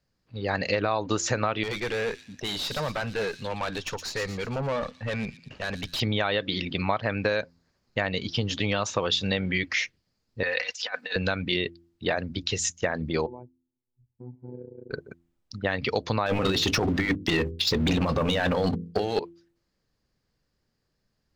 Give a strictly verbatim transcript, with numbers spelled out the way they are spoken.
Yani ele aldığı senaryoya göre değişir ama ben de normalde çok sevmiyorum ama hem yani bir kimyaya bir ilgim var hem de yani İkinci Dünya Savaşı'nın en büyük e, etkenlerinden bir yani bir kesit yani bir o. Olay. Yani ki Oppenheimer da işte çok büyük bir işte bilim adamı yani o, o